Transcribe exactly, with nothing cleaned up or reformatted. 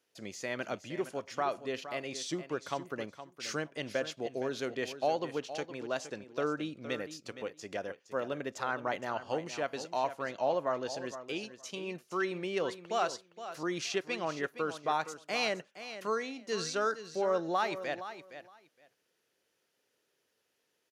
sesame salmon, a beautiful trout dish, and a super comforting shrimp and vegetable orzo dish, all of which took me less than thirty minutes to put together. For a limited time right now, Home Chef is offering all of our listeners eighteen free meals, plus free shipping on your first box, and free dessert for life at